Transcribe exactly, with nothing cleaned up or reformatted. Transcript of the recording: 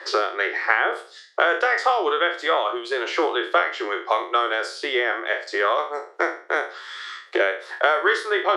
certainly have. Uh, Dax Harwood of F T R, who's in a short-lived faction with Punk known as C M F T R. Okay. Uh, recently posted